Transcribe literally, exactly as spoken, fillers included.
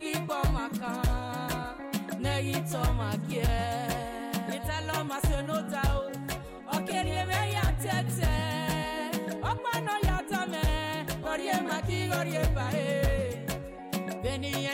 Ibomaka, Neyitomakie, Italo Masenotao, Okerie ya tete, Okmano yatame, Orie maki, Orie pae, Beni